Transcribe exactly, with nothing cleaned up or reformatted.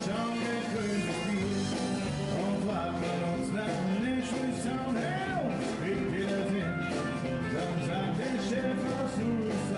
Ciągle kręży chwil, odwagna nocna, neszły są, hej, i tyle wiem, tam za ten szef